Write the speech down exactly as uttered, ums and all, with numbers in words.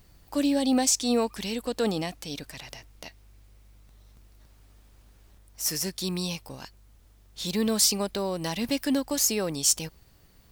こり割り増し金をくれることになっているからだった。鈴木美恵子は昼の仕事をなるべく残すようにして